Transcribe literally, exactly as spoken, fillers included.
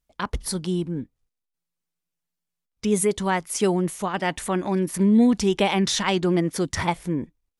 abzugeben. Die Situation fordert von uns, mutige Entscheidungen zu treffen.